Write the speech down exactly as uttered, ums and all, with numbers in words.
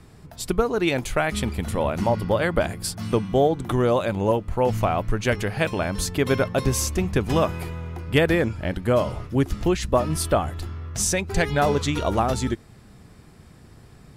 Stability and traction control and multiple airbags. The bold grille and low-profile projector headlamps give it a distinctive look. Get in and go with push-button start. Sync technology allows you to